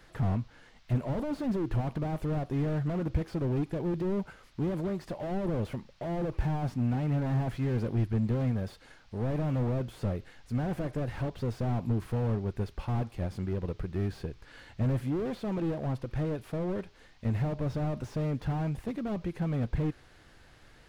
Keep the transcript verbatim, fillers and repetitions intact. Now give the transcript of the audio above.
com. And all those things that we talked about throughout the year, remember the picks of the week that we do? We have links to all those from all the past nine and a half years that we've been doing this right on the website. As a matter of fact, that helps us out move forward with this podcast and be able to produce it. And if you're somebody that wants to pay it forward and help us out at the same time, think about becoming a patron.